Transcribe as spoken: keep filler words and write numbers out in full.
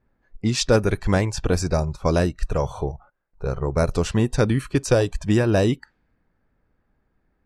ist der Gemeindepräsident von Leik dran gekommen. Der Roberto Schmidt hat aufgezeigt, wie Leik